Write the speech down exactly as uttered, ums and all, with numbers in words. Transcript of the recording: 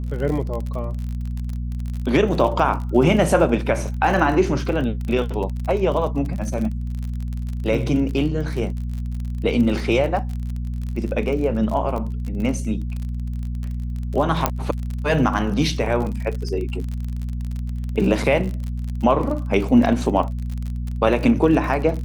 غير متوقعة غير متوقعة وهنا سبب الكسل. أنا ما عنديش مشكلة إن اللي يغلط، أي غلط ممكن أسامح، لكن إلا الخيانة، لأن الخيانة بتبقى جاية من أقرب الناس ليك، وأنا حرفيا ما عنديش تهاون في حتة زي كده. اللي خان مرة هيخون ألف مرة، ولكن كل حاجة